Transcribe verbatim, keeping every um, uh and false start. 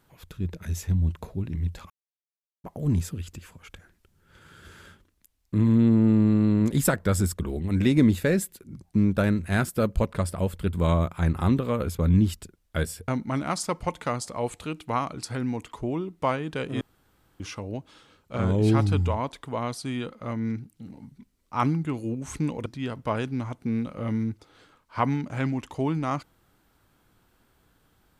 Auftritt als Helmut Kohl-Imitator. Aber auch nicht so richtig vorstellen. Ich sag, das ist gelogen und lege mich fest, dein erster Podcast-Auftritt war ein anderer, es war nicht als... Äh, mein erster Podcast-Auftritt war als Helmut Kohl bei der E Show. Äh, oh. Ich hatte dort quasi ähm, angerufen oder die beiden hatten, ähm, haben Helmut Kohl nach